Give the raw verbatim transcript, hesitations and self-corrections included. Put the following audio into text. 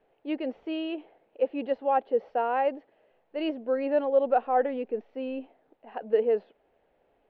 You can see, if you just watch his sides, that he's breathing a little bit harder. You can see the, his